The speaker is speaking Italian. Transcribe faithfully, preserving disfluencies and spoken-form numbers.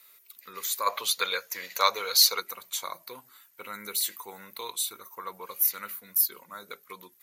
Lo status delle attività deve essere tracciato per rendersi conto se la collaborazione funziona ed è produttiva.